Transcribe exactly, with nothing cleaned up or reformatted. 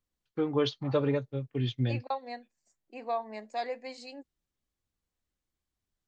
Foi um gosto. Muito obrigado por, por este momento. Igualmente, igualmente. Olha, beijinhos.